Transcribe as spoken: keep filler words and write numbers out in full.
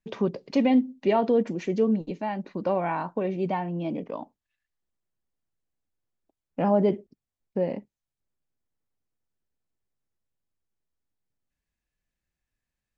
土豆这边比较多主食就米饭、土豆啊，或者是意大利面这种。然后再对，